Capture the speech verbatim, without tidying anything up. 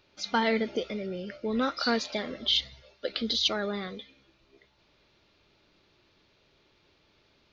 fired at the enemy will not cause damage, but can destroy land.